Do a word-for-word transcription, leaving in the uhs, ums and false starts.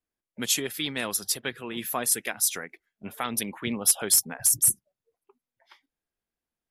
Mature females are typically physogastric and found in queenless host nests.